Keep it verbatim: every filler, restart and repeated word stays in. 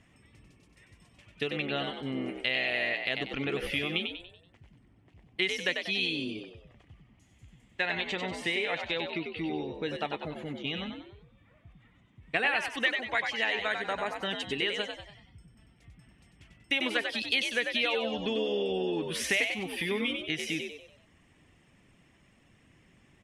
Se eu não me engano, um, é, é do primeiro filme. Esse daqui, sinceramente eu não sei, eu acho que é o que, que o coisa tava confundindo. Galera, se puder compartilhar aí vai ajudar bastante, beleza? Temos aqui, esse daqui é o do, do sétimo filme, esse